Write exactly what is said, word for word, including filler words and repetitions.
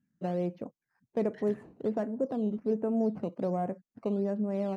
de hecho, pero pues es algo que también disfruto mucho, probar comidas nuevas